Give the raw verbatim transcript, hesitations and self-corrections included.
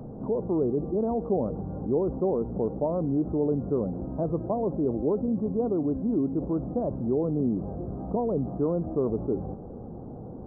Incorporated in Elkhorn, your source for farm mutual insurance, has a policy of working together with you to protect your needs. Call Insurance Services.